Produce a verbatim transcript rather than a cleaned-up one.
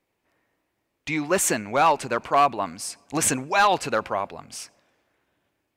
Do you listen well to their problems? Listen well to their problems.